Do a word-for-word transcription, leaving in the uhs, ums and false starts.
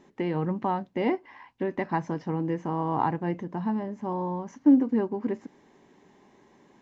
때 여름방학 때 이럴 때 가서 저런 데서 아르바이트도 하면서 스승도 배우고 그랬었